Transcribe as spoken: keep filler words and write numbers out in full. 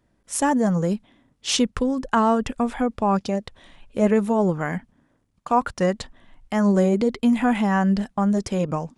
Suddenly, she pulled out of her pocket a revolver, cocked it, and laid it in her hand on the table.